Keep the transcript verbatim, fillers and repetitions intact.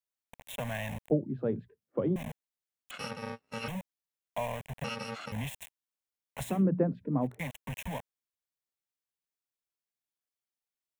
som er en pro-israelsk forening, og du kan være feminist. Og sammen med dansk marokkansk kultur,